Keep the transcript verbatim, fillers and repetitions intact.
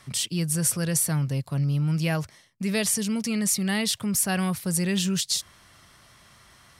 e a desaceleração da economia mundial, diversas multinacionais começaram a fazer ajustes